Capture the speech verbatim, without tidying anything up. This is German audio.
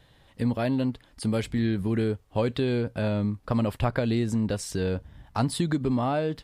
im Rheinland. Zum Beispiel wurde heute, ähm, kann man auf Tacker lesen, dass äh, Anzüge bemalt